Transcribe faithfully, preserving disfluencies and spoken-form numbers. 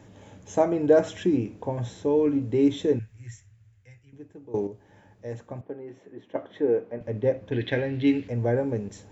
Some industry consolidation is inevitable as companies restructure and adapt to the challenging environments.